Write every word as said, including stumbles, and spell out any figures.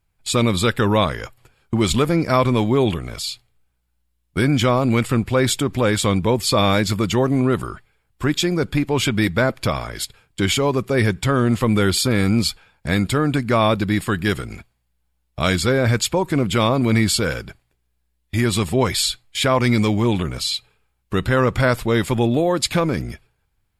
son of Zechariah, who was living out in the wilderness. Then John went from place to place on both sides of the Jordan River, preaching that people should be baptized to show that they had turned from their sins and turned to God to be forgiven. Isaiah had spoken of John when he said, "He is a voice shouting in the wilderness, 'Prepare a pathway for the Lord's coming.'"